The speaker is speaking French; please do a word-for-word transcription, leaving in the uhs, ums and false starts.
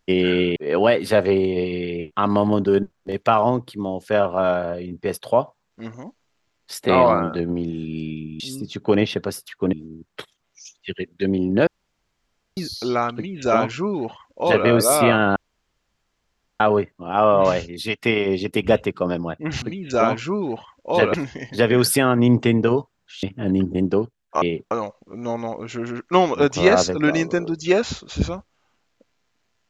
Et, et ouais, j'avais à un moment donné mes parents qui m'ont offert euh, une P S trois. Mhm. C'était Ah en ouais. deux mille, si tu connais, je sais pas si tu connais, je dirais deux mille neuf, La truc mise du à genre. jour. Oh J'avais là aussi là. un, ah oui, ah ouais, ouais, j'étais, j'étais gâté quand même, ouais, truc du Mise à genre. jour. Oh là. J'avais, j'avais aussi un Nintendo, un Nintendo, Ah et ah non, non, non, je, je- non, euh, donc euh, D S, avec, le euh, Nintendo D S, c'est ça?